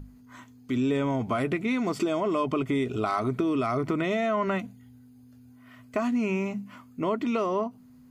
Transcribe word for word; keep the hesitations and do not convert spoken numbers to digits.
పిల్లేమో బయటకి, ముసలేమో లోపలికి లాగుతూ లాగుతూనే ఉన్నాయి. కానీ నోటిలో